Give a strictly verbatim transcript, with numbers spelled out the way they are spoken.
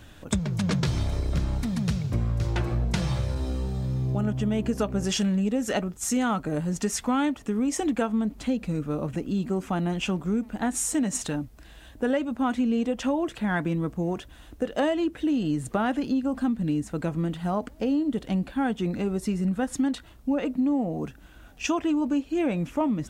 One of Jamaica's opposition leaders, Edward Seaga, has described the recent government takeover of the Eagle Financial Group as sinister. The Labour Party leader told Caribbean Report that early pleas by the Eagle companies for government help aimed at encouraging overseas investment were ignored. Shortly we'll be hearing from Mister